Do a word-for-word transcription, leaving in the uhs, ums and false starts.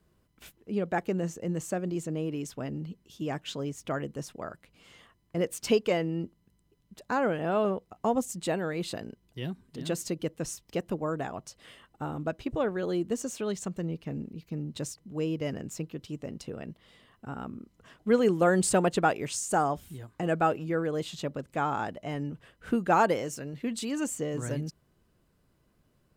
you know, back in the, in the seventies and eighties when he actually started this work. And it's taken, I don't know, almost a generation yeah, to, yeah. just to get this, get the word out. Um, but people are really, this is really something you can, you can just wade in and sink your teeth into and um, really learn so much about yourself yeah. and about your relationship with God and who God is and who Jesus is. Right. And